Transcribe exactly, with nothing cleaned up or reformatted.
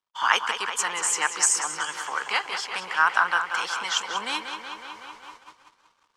Heute gibt es eine sehr besondere Folge. Ich bin gerade an der Technischen Uni